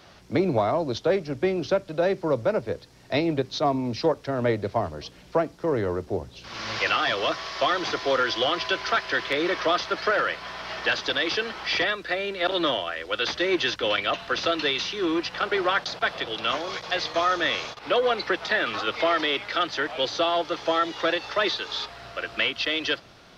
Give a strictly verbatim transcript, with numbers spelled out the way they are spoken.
Meanwhile, the stage is being set today for a benefit aimed at some short-term aid to farmers. Frank Courier reports. In Iowa, farm supporters launched a tractorcade across the prairie. Destination, Champaign, Illinois, where the stage is going up for Sunday's huge country rock spectacle known as Farm Aid. No one pretends the Farm Aid concert will solve the farm credit crisis, but it may change a